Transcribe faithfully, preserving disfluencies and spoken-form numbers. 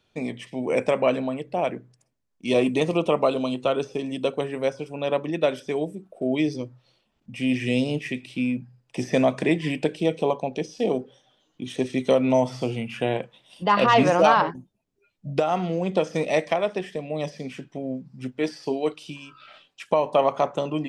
Sim, é, tipo, é trabalho humanitário. E aí, dentro do trabalho humanitário, você lida com as diversas vulnerabilidades. Você ouve coisa de gente que, que você não acredita que aquilo aconteceu. E você fica, nossa, gente, é, Dá é raiva, não dá? bizarro. Dá muito, assim, é cada testemunha, assim, tipo, de pessoa que, tipo, ah, eu tava catando